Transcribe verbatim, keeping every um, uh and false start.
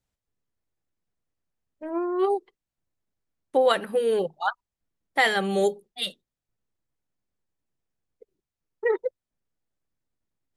อืมปวดหูแต่ละมุกนี่